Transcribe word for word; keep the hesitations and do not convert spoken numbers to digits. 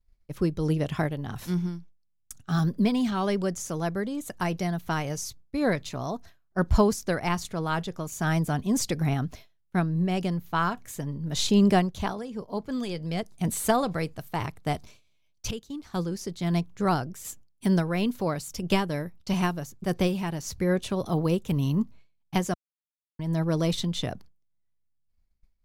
if we believe it hard enough. Mm-hmm. Um, many Hollywood celebrities identify as spiritual or post their astrological signs on Instagram, from Megan Fox and Machine Gun Kelly, who openly admit and celebrate the fact that taking hallucinogenic drugs in the rainforest together to have a, that they had a spiritual awakening as a in their relationship.